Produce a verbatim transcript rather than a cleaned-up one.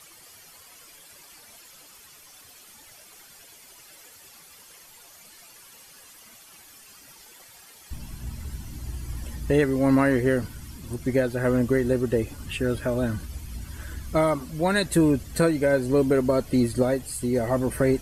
Hey everyone, Mario here. Hope you guys are having a great Labor Day. Sure as hell am. Um, wanted to tell you guys a little bit about these lights, the uh, Harbor Freight